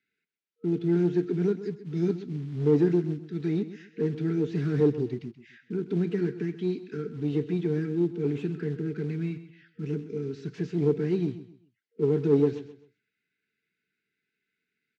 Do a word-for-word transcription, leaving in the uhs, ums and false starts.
तो थोड़ा उसे मतलब बहुत मेजर तो नहीं, लेकिन थोड़ा उससे हाँ हेल्प होती थी। मतलब तुम्हें क्या लगता है कि बीजेपी जो है वो पॉल्यूशन कंट्रोल करने में मतलब सक्सेसफुल हो पाएगी ओवर द इयर्स?